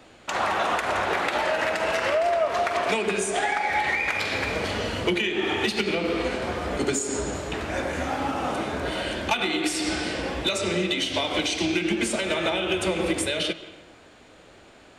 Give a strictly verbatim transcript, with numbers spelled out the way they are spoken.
No, das... Okay, ich bin dran. Du bist... Alex, lass mir hier die Schwafelstunde. Du bist ein Analritter und kriegst Ärsche.